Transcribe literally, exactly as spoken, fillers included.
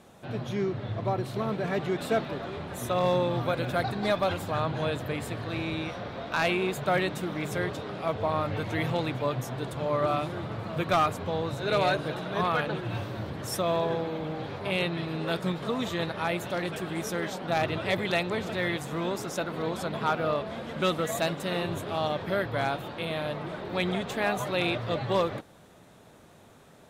What did you about Islam that had you accepted? So what attracted me about Islam was basically I started to research upon the three holy books, the Torah, the Gospels, and the Quran. So in the conclusion, I started to research that in every language there's rules, a set of rules on how to build a sentence, a paragraph, and when you translate a book